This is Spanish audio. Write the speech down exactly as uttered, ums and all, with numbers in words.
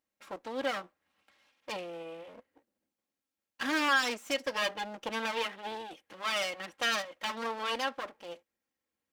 futuro. Eh, Ay, cierto que, la ten- que no la habías visto. Bueno, está, está muy buena porque